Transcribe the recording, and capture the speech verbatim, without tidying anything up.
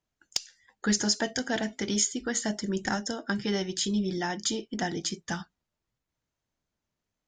Questo aspetto caratteristico è stato imitato anche dai vicini villaggi e dalle città.